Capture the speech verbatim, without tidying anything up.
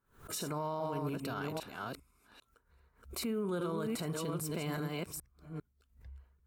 At all when you died. Too little attention span.